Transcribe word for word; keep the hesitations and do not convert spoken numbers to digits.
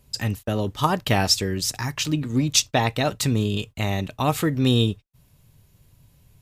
and fellow podcasters actually reached back out to me and offered me